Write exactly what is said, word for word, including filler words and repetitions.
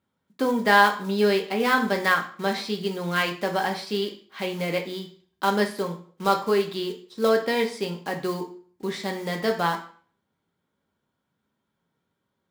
ꯇꯨꯡꯗ ꯃꯤꯑꯣꯏ ꯑꯌꯥꯝꯕꯅ ꯃꯁꯤꯒꯤ ꯅꯨꯡꯉꯥꯏꯇꯕ ꯑꯁꯤ ꯍꯩꯅꯔꯛꯏ ꯑꯃꯁꯨꯡ ꯃꯈꯣꯏꯒꯤ ꯐ꯭ꯂꯣꯇꯔꯁꯤꯡ ꯑꯗꯨ ꯎꯁꯟꯅꯗꯕ